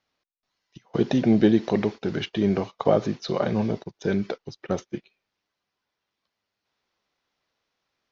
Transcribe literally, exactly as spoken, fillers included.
Die heutigen Billigprodukte bestehen doch quasi zu hundert Prozent aus Plastik.